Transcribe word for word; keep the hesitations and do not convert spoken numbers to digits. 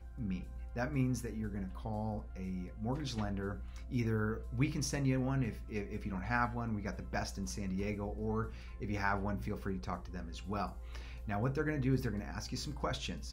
mean? That means that you're going to call a mortgage lender. Either we can send you one if, if, if you don't have one. We got the best in San Diego, or if you have one, feel free to talk to them as well. Now, what they're going to do is they're going to ask you some questions.